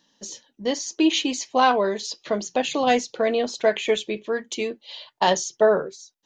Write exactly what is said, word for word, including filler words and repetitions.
This species flowers from specialized perennial structures referred to as spurs.